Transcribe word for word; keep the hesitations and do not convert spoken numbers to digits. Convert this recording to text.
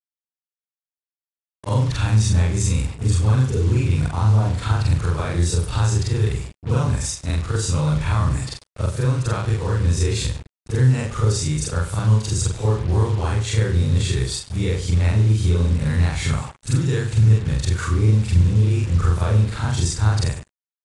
Times Magazine is one of the leading online content providers of positivity, wellness, and personal empowerment. A philanthropic organization, their net proceeds are funneled to support worldwide charity initiatives via Humanity Healing International. Through their commitment to creating community and providing conscious content,